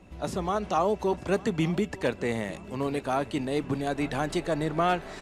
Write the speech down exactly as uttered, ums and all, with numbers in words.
असमानताओं को प्रतिबिंबित करते हैं। उन्होंने कहा कि नए बुनियादी ढांचे का निर्माण